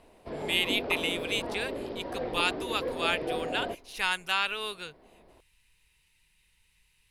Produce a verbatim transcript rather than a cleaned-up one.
मेरी डलीवरी च इक बाद्धू अखबार जोड़ना शानदार होग।